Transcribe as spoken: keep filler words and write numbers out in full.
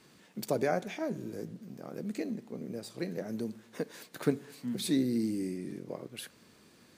بطبيعه الحال يمكن يكونوا ناس اخرين اللي عندهم تكون ماشي